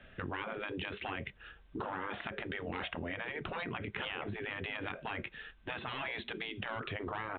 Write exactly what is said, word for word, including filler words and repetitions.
rather than just like grass that can be washed away at any point. Like it kind yeah. of gives you the idea that like this all used to be dirt and grass,